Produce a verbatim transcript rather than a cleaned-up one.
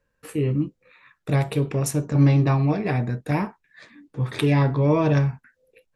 filme para que eu possa também dar uma olhada, tá? Porque agora